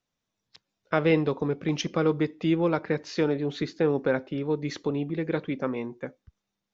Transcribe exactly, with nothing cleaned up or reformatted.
Avendo come principale obiettivo la creazione di un sistema operativo disponibile gratuitamente.